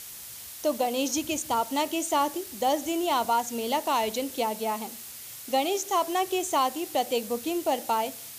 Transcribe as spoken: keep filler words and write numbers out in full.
तो गणेश जी की स्थापना के साथ ही दस दिनी आवास मेला का आयोजन किया गया है। गणेश स्थापना के साथ ही प्रत्येक बुकिंग पर पाए